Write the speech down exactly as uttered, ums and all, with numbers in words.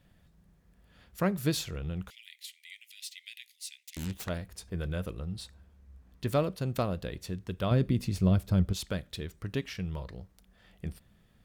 Frank Visseren and colleagues from the University Medical Center Utrecht in the Netherlands developed and validated the Diabetes Lifetime Perspective prediction model. In